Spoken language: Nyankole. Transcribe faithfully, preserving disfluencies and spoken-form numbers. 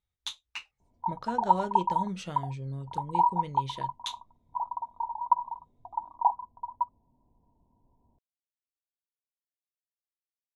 mukaaga wagaitaho mushanju notunga ikumi n'ishatu.